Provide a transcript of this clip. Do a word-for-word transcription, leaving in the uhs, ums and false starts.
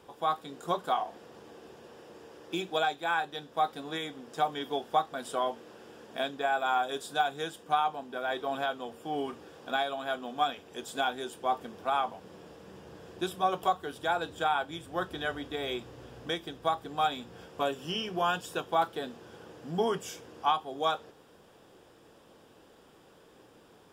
a fucking cookout. Eat what I got and then fucking leave and tell me to go fuck myself. And that uh, it's not his problem that I don't have no food and I don't have no money. It's not his fucking problem. This motherfucker's got a job. He's working every day, making fucking money. But he wants to fucking mooch off of what